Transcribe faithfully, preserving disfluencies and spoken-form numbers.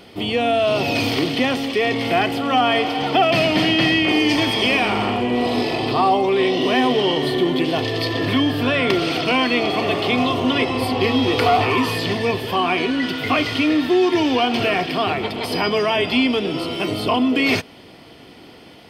Yeah, you guessed it, that's right. Halloween is here! Howling werewolves do delight. Blue flames burning from the King of Nights. In this place you will find Viking voodoo and their kind, samurai demons, and zombie